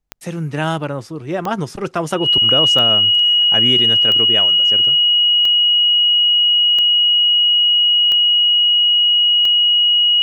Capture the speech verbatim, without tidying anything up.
ser un drama para nosotros. Y además nosotros estamos acostumbrados a, a vivir en nuestra propia onda, ¿cierto?